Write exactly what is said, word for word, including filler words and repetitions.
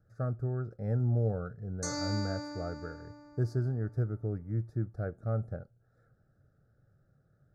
contours, and more in their unmatched library. This isn't your typical YouTube type content.